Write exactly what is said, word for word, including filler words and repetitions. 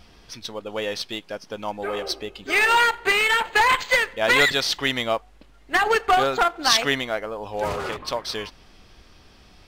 listen to what the way I speak. That's the normal way of speaking. You are being offensive! Yeah, you're just screaming up. Now we both you're talk nice. Screaming like a little whore. Okay, talk seriously.